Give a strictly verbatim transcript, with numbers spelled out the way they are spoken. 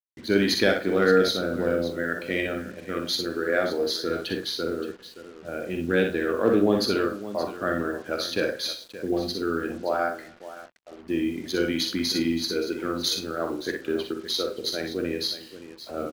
Zodiscapularis and Wales americanum and Herm cinereabilis, the ticks that are uh, in red there, are the ones that are our primary pest ticks. The ones that are in black, the Ixodes species, uh, the Derm cinerealvictus or Bucephalus sanguineus, uh,